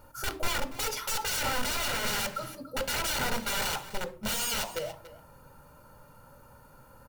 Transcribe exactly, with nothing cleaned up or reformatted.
คือกูไม่ชอบทำได้เลยก็คือกูต้องทำตลอดทุกรอบเลย